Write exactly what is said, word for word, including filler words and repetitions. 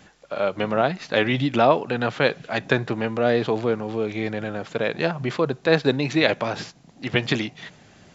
uh, memorised. I read it loud, then after that I tend to memorise over and over again, and then after that, ya before the test the next day I passed eventually.